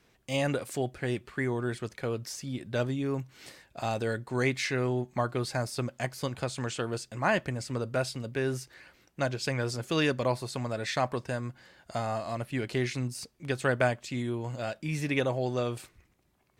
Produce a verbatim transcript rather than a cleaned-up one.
and full pre- pre-orders with code C W. Uh, they're a great show. Marcos has some excellent customer service, in my opinion, some of the best in the biz. Not just saying that as an affiliate, but also someone that has shopped with him uh, on a few occasions. Gets right back to you. Uh, easy to get a hold of.